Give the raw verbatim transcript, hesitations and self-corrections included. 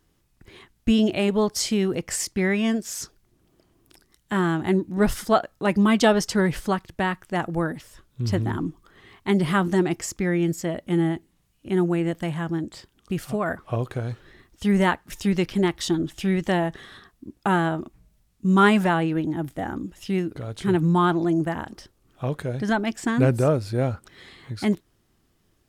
being able to experience um, and reflect, like my job is to reflect back that worth mm-hmm. to them and to have them experience it in a in a way that they haven't before. Okay. Through that, through the connection, through the uh, my valuing of them, through gotcha. kind of modeling that. Okay. Does that make sense? That does, yeah. Ex- and